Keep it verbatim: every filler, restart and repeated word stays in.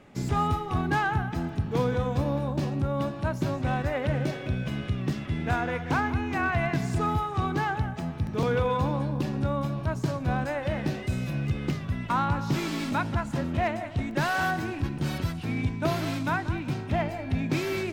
そうな土曜の黄昏、誰かに会えそうな土曜の黄昏、足に任せて左、人に混じって右、